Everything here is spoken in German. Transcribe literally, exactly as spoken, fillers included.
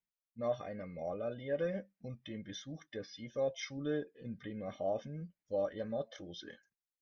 Nach einer Malerlehre und dem Besuch der Seefahrtsschule in Bremerhaven war er Matrose.